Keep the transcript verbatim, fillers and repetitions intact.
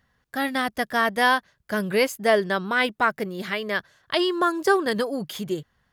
ꯀꯔꯅꯥꯇꯀꯥꯗ ꯀꯪꯒ꯭ꯔꯦꯁ ꯗꯜꯅ ꯃꯥꯏ ꯄꯥꯛꯀꯅꯤ ꯍꯥꯏꯅ ꯑꯩ ꯃꯥꯡꯖꯧꯅꯅ ꯎꯈꯤꯗꯦ꯫